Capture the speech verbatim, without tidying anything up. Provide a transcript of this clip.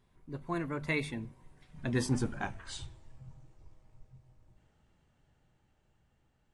The point of rotation. A distance of x.